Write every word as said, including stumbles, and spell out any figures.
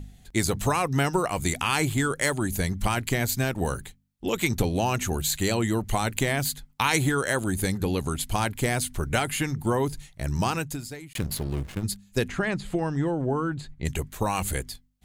is a proud member of the I Hear Everything Podcast Network. Looking to launch or scale your podcast? I Hear Everything delivers podcast production, growth, and monetization solutions that transform your words into profit.